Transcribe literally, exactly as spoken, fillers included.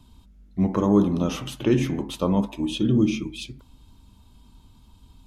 Мы проводим нашу встречу в обстановке усиливающегося